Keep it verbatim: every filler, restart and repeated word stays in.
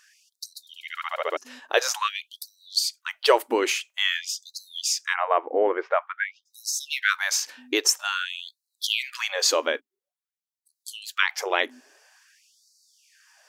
I just love it. Like, Geoff Bush is, and I love all of his stuff, but the thing about this, it's the gentleness of it. It goes back to, like,